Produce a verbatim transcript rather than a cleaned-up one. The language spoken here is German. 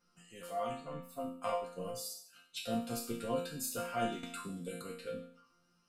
Heraion von Argos stand das bedeutendste Heiligtum der Göttin.